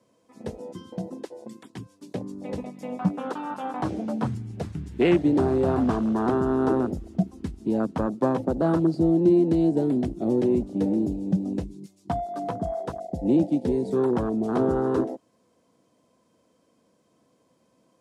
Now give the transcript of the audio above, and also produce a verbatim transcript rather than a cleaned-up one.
Baby na ya mama, ya baba faɗa musu ni ne zan aure ki. Ni kike so ma.